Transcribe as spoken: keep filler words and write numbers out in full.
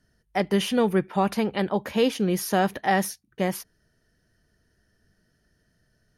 additional reporting and occasionally served as guest.